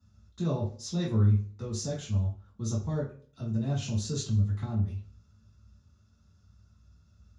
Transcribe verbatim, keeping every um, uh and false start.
Still, slavery, though sectional, was a part of the national system of economy.